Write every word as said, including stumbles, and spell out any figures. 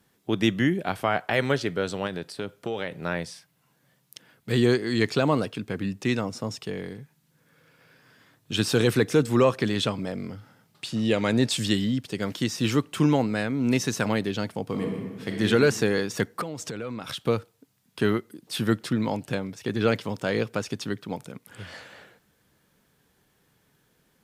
au début à faire « Hey, moi, j'ai besoin de ça pour être nice ». Ben, il y a, il y a clairement de la culpabilité dans le sens que j'ai ce réflexe-là de vouloir que les gens m'aiment. Puis à un moment donné, tu vieillis, puis t'es comme, OK, si je veux que tout le monde m'aime, nécessairement, il y a des gens qui vont pas m'aimer. Fait que déjà là, ce, ce constat-là marche pas, que tu veux que tout le monde t'aime. Parce qu'il y a des gens qui vont t'haïr parce que tu veux que tout le monde t'aime.